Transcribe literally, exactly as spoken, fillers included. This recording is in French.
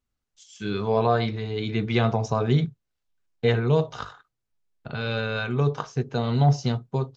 Ce- voilà, il est, il est bien dans sa vie. Et l'autre, euh, l'autre, c'est un ancien pote